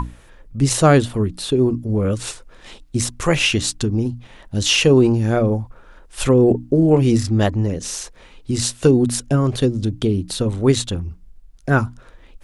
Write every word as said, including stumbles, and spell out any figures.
besides for its own worth, is precious to me as showing how, through all his madness, his thoughts entered the gates of wisdom. Ah,